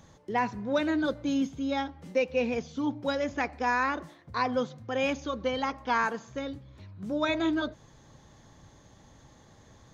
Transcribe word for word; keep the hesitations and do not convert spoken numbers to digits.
las buenas noticias de que Jesús puede sacar a los presos de la cárcel. Buenas noticias.